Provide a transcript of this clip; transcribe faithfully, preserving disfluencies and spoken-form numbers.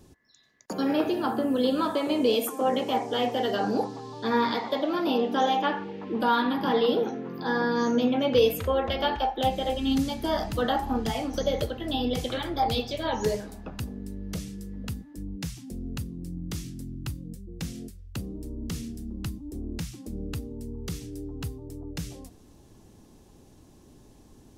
ඔන්න ඉතින් අපි මුලින්ම අපේ මේ බේස් කෝඩ් එක ඇප්ලයි කරගමු. ඇත්තටම nail color එකක් ගන්න කලින් මෙන්න මේ බේස් කෝඩ් එකක් ඇප්ලයි කරගෙන ඉන්න එක ගොඩක් හොඳයි. මොකද එතකොට nail එකට වෙන damage එක අඩු වෙනවා.